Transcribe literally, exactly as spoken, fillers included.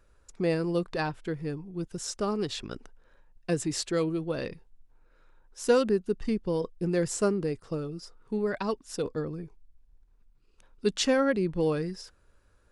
The man looked after him with astonishment as he strode away. So did the people in their Sunday clothes who were out so early. The charity boys